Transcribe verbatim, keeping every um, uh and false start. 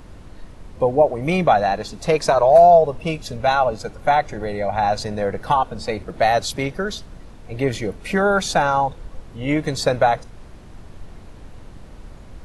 But what we mean by that is it takes out all the peaks and valleys that the factory radio has in there to compensate for bad speakers and gives you a pure sound you can send back